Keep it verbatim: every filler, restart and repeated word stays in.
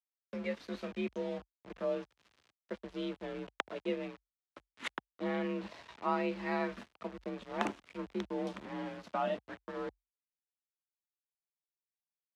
gifts to some people because Christmas Eve and by giving. And I have a couple things wrapped for people, and that's about it for